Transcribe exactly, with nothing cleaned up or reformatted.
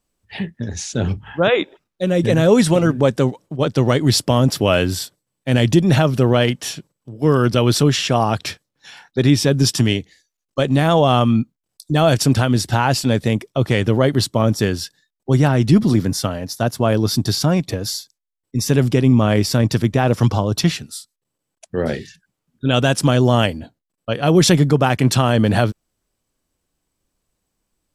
So right. And I yeah. and I always wondered what the what the right response was, and I didn't have the right words. I was so shocked that he said this to me. But now, um, now some time has passed, and I think, okay, the right response is, well, yeah, I do believe in science. That's why I listen to scientists instead of getting my scientific data from politicians. Right. Now that's my line. I, I wish I could go back in time and have